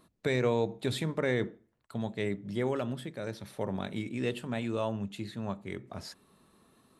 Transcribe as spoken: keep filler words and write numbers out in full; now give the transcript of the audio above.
pero yo siempre como que llevo la música de esa forma y, y de hecho me ha ayudado muchísimo a que